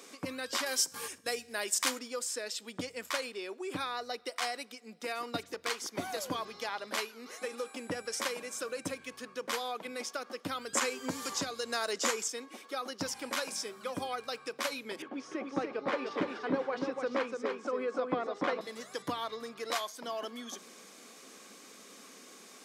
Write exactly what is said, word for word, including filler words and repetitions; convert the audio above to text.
in our chest. Late night studio sesh, we getting faded. We high like the attic, getting down like the basement. That's why we got them hating. They looking devastated, so they take it to the blog and they start the commentating. But y'all are not adjacent, y'all are just complacent. Go hard like the pavement, we sick like a patient. I know our shit's amazing, so here's our final statement. Hit the bottle and get lost in all the music.